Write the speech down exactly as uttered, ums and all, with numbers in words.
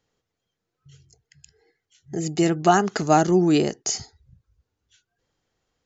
сбербанк ворует